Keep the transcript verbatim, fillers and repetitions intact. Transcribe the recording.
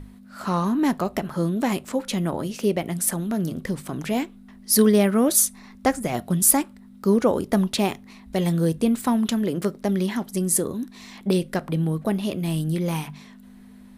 Khó mà có cảm hứng và hạnh phúc cho nổi khi bạn đang sống bằng những thực phẩm rác. Julia Rose, tác giả cuốn sách Cứu rỗi tâm trạng và là người tiên phong trong lĩnh vực tâm lý học dinh dưỡng, đề cập đến mối quan hệ này như là